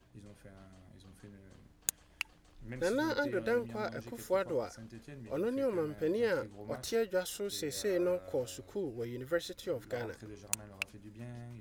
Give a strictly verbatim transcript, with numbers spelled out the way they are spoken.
Ils ont fait un, ils ont fait le Nana ando dankwa Akufo-Addo ono ni omampani a otie dwa so sese no course school wa University of Ghana.